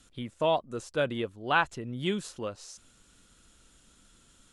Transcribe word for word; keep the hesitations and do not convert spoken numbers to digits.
He thought the study of Latin useless.